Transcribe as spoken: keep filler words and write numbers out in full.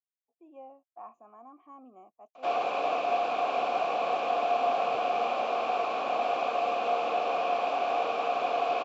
دیگه بحث منم همینه.